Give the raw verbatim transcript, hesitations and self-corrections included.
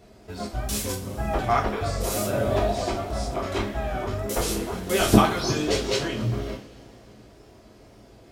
Tacos is stuck. Oh yeah, tacos is green.